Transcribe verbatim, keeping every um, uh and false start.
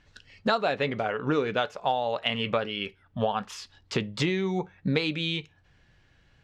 Now that I think about it, really, that's all anybody wants to do. Maybe